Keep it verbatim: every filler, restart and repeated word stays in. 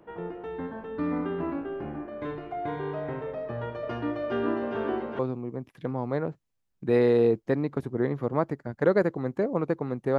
o dos mil veintitrés más o menos, de técnico superior en informática. Creo que te comenté o no te comenté